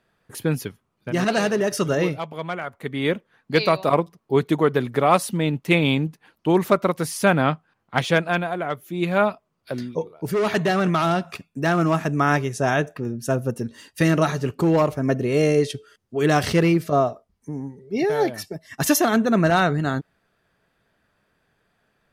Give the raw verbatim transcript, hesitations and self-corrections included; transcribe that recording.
اكسبنسيف. يا هذا هذا اللي اقصده. ايه ابغى ملعب كبير قطعه أيوة. ارض وتقعد الجراس مينتيند طول فتره السنه عشان انا العب فيها ال... وفي واحد دائما معاك دائما واحد معاك يساعدك بسالفه فين راحت الكور فين ما ادري ايش والى اخره. ف يا أيوة. اساسا عندنا ملاعب هنا